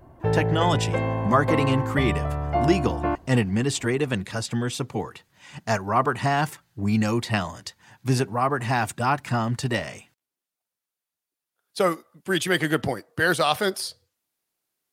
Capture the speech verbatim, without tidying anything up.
Technology, marketing and creative, legal, and administrative and customer support. At Robert Half, we know talent. Visit robert half dot com today. So, Breech, you make a good point. Bears offense,